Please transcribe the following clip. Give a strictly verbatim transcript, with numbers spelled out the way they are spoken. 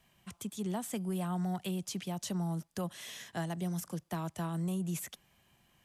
La seguiamo e ci piace molto, uh, l'abbiamo ascoltata nei dischi